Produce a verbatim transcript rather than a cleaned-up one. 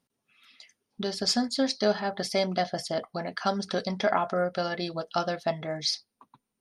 Does the sensor still have the same deficit when it comes to interoperability with other vendors?